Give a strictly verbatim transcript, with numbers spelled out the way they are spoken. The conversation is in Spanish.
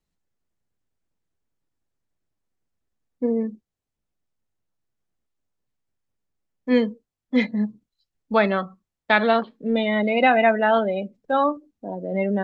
Mm, mm. Bueno, Carlos, me alegra haber hablado de esto para tener una